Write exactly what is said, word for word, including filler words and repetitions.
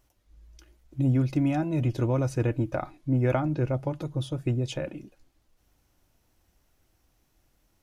Negli ultimi anni ritrovò la serenità, migliorando il rapporto con sua figlia Cheryl.